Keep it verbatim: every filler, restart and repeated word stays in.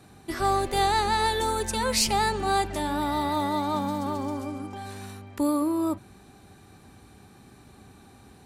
以后的路叫什么道？不